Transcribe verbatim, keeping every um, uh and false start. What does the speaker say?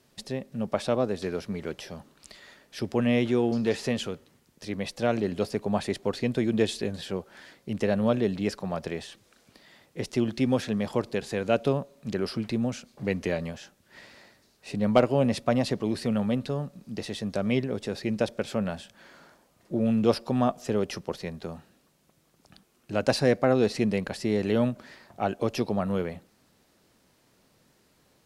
no pasaba desde dos mil ocho. Supone ello un descenso trimestral del doce coma seis por ciento y un descenso interanual del diez coma tres por ciento. Este último es el mejor tercer dato de los últimos veinte años. Sin embargo, en España se produce un aumento de sesenta mil ochocientas personas, un dos coma cero ocho por ciento. La tasa de paro desciende en Castilla y León al ocho coma nueve por ciento.